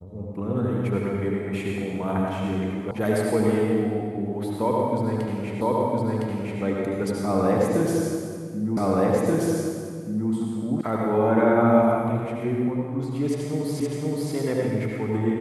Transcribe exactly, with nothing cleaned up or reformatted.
com o plano, né? A gente vai primeiro mexer com o marketing, já escolhendo os tópicos, né, que a gente, tópicos, né, que a gente vai ter das palestras, mil palestras, mil cursos. Agora a gente vê os dias que vão ser, que vão ser, né, para a gente poder